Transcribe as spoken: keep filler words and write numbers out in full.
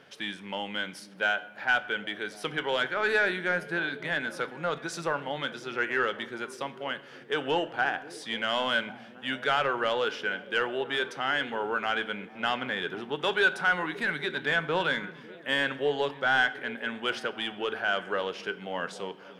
These moments that happen because some people are like, oh yeah, you guys did it again. It's like, well, no, this is our moment, this is our era, because at some point it will pass, you know, and you gotta relish in it. There will be a time where we're not even nominated. There's, there'll be a time where we can't even get in the damn building, and we'll look back and, and wish that we would have relished it more. So